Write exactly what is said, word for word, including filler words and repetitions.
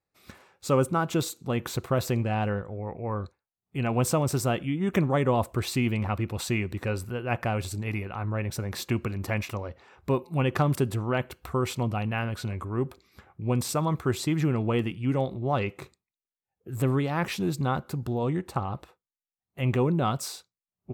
So it's not just like suppressing that or, or, or you know, when someone says that, you, you can write off perceiving how people see you because th- that guy was just an idiot. I'm writing something stupid intentionally. But when it comes to direct personal dynamics in a group, when someone perceives you in a way that you don't like, the reaction is not to blow your top and go nuts